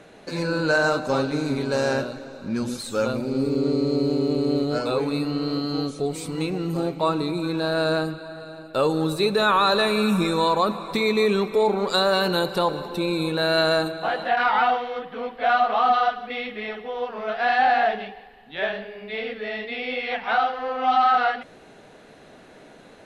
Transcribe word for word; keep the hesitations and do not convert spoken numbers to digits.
إلا قليلا نصفه أو انقص منه قليلا أو زد عليه ورتل القرآن ترتيلا ودعوتك رب بقرآنك جنبني حران